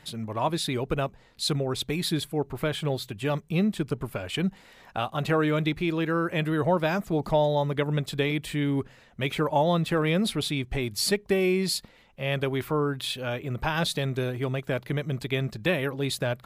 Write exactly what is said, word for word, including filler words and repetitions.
and would obviously open up some more spaces for professionals to jump into the profession. Uh, Ontario N D P leader Andrea Horwath will call on the government today to make sure all Ontarians receive paid sick days. And uh, we've heard uh, in the past, and uh, he'll make that commitment again today, or at least that